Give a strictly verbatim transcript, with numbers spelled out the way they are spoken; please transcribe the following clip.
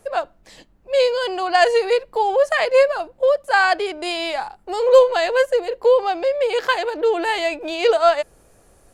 ที่แบบมีเงินดูแลชีวิตกูผู้ชายที่แบบพูดจาดีๆอ่ะมึงรู้ไหมว่าชีวิตกูมันไม่มีใครมาดูแลอย่างนี้เลย